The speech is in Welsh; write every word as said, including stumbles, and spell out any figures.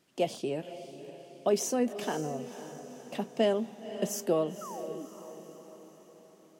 Gellir, oesoedd canol, capel, ysgol.